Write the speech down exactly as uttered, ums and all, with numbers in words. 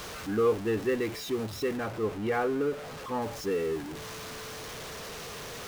lors des élections sénatoriales françaises.